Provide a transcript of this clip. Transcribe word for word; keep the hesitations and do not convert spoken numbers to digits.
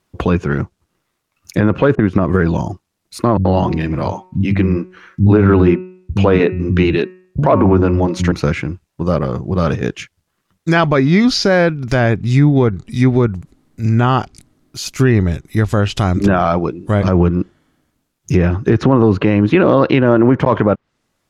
playthrough. And the playthrough is not very long. It's not a long game at all. You can literally play it and beat it probably within one stream session without a without a hitch. Now, but you said that you would you would not stream it your first time. No, I wouldn't. Right? I wouldn't. Yeah, it's one of those games, you know, you know, and we've talked about